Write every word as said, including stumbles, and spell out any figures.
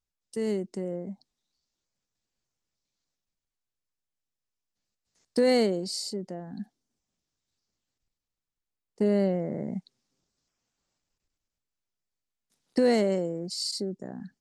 对对对，是的，对对，是的。